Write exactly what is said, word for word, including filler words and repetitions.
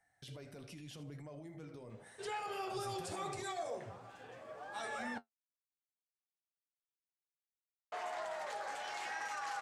יש באיטלקי ראשון בגמר ווימבלדון. Gentlemen of Little Tokyo!